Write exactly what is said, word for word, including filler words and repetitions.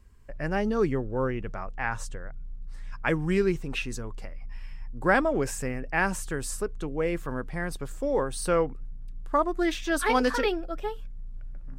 And I know you're worried about Aster. I really think she's okay. Grandma was saying Aster slipped away from her parents before, so probably she just I'm wanted coming, to... I'm coming, okay?